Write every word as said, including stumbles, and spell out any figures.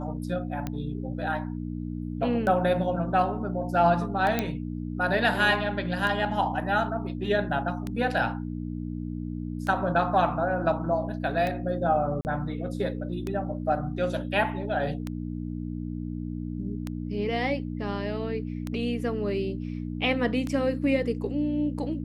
hôm trước em đi uống với anh, nó cũng ừ. đầu đêm hôm nó đấu mười một giờ chứ mấy. Mà đấy là hai anh em mình là hai anh em họ nhá, nó bị điên là nó không biết à. Xong rồi nó còn nó lồng lộn hết cả lên. Bây giờ làm gì có chuyện mà đi với nhau một tuần tiêu chuẩn kép như vậy. Thế đấy, trời ơi, đi xong rồi em mà đi chơi khuya thì cũng cũng